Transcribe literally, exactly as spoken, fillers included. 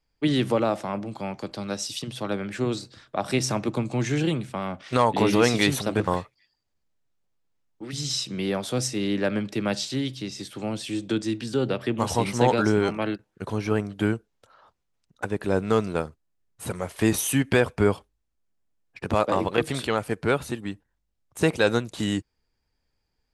Oui, voilà, enfin bon, quand, quand on a six films sur la même chose, bah, après c'est un peu comme Conjuring, enfin Non, les, les Conjuring, six ils films sont sont à peu bien, près. hein. Oui, mais en soi c'est la même thématique et c'est souvent juste d'autres épisodes. Après bon, Moi, c'est une franchement, saga, c'est le, normal. le Conjuring deux avec la nonne, là, ça m'a fait super peur. Je te parle, Bah un vrai film qui écoute, m'a fait peur, c'est lui. Tu sais, avec la nonne qui,